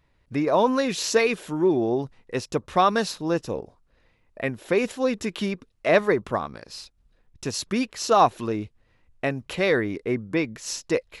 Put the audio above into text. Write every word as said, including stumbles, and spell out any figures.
The only safe rule is to promise little, and faithfully to keep every promise, to speak softly, and carry a big stick.